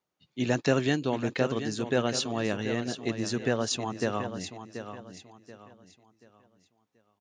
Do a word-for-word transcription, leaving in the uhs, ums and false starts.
Il intervient dans le cadre des opérations aériennes et des opérations interarmées.